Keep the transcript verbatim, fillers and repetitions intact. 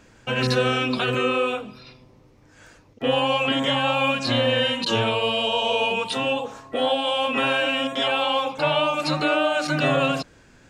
生快乐，我们要见救主，我们要高唱的诗歌。